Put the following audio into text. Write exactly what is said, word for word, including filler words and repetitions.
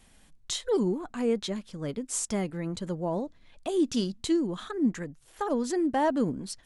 Two, I ejaculated, staggering to the wall. Eighty-two hundred thousand baboons!